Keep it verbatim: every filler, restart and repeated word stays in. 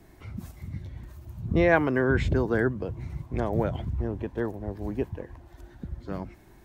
Yeah, manure's still there, but no, well, it'll get there whenever we get there. So